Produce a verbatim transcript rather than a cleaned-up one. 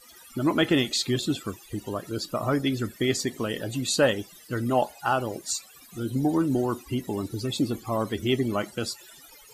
I'm not making any excuses for people like this, but how these are basically, as you say, they're not adults. There's more and more people in positions of power behaving like this.